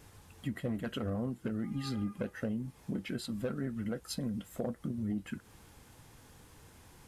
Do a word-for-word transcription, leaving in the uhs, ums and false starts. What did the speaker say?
You can get around very easily by train, which is a very relaxing and affordable way too.